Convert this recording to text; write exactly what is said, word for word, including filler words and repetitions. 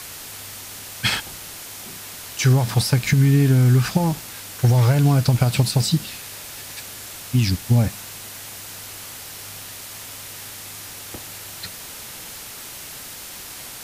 Tu veux voir pour s'accumuler le, le froid, pour voir réellement la température de sortie. Oui, je pourrais.